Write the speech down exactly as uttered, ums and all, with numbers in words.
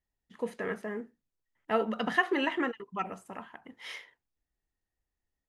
الكفتة مثلا. او ب- بخاف من اللحمة اللي من بره الصراحة يعني.